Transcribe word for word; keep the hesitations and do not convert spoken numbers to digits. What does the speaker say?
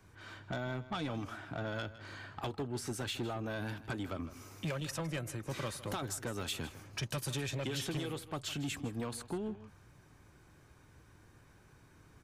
Mają autobusy zasilane paliwem. I oni chcą więcej po prostu? Tak, zgadza się. Czyli to, co dzieje się na Bliskim... Jeszcze nie rozpatrzyliśmy wniosku.